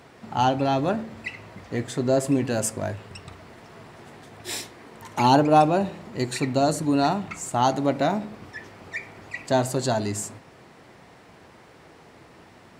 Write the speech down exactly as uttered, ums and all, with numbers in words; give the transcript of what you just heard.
Are बराबर एक सौ दस मीटर स्क्वायर। आर बराबर एक सौ दस गुना सात बटा चार सौ चालीस।